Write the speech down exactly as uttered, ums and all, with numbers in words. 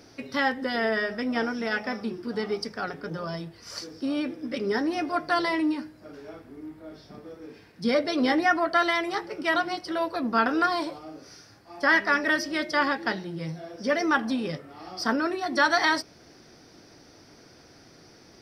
ਇੱਥੇ ਬਈਆਂ ਨੂੰ ਲਿਆ ਕੇ ਡੀਪੂ ਦੇ ਵਿੱਚ ਕਣਕ ਦਵਾਈ ਕਿ ਬਈਆਂ ਦੀਆਂ ਵੋਟਾਂ ਲੈਣੀਆਂ ਜੇ ਬਈਆਂ ਦੀਆਂ ਵੋਟਾਂ ਲੈਣੀਆਂ ਤੇ ਗਿਆਰਾਂ ਵਿੱਚ ਲੋਕ ਵੜਨਾ ਇਹ ਚਾਹੇ ਕਾਂਗਰਸੀ ਹੈ ਚਾਹੇ ਅਕਾਲੀ ਹੈ ਜਿਹੜੇ ਮਰਜ਼ੀ ਹੈ ਸਾਨੂੰ ਨਹੀਂ ਜ਼ਿਆਦਾ